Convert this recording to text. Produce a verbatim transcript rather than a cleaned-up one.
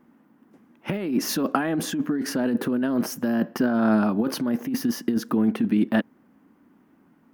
Hey, so I am super excited to announce that uh, What's My Thesis is going to be at